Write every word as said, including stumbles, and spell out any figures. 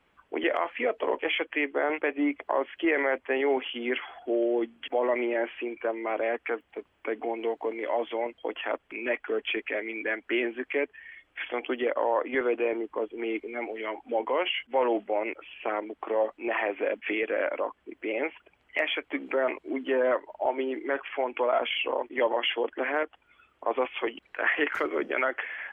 Ugye a fiatalok esetében pedig az kiemelten jó hír, hogy valamilyen szinten már elkezdtek gondolkodni azon, hogy hát ne költsék el minden pénzüket, viszont ugye a jövedelmük az még nem olyan magas, valóban számukra nehezebb félre rakni pénzt. Esetükben ugye, ami megfontolásra javasolt lehet, az az, hogy tájékozódjanak